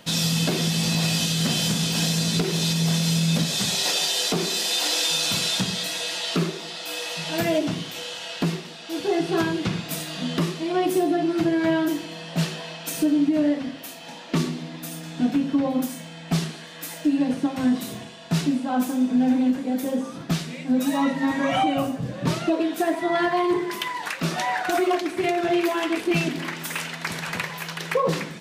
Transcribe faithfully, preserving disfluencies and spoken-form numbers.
Alright, the first song. Anybody feels like moving around, so then do it. That'd be cool. Thank you guys so much. This is awesome. I'm never gonna forget this. I hope you guys remember it too. Fucking Fest eleven. Hope you got to see everybody you wanted to see. Woo.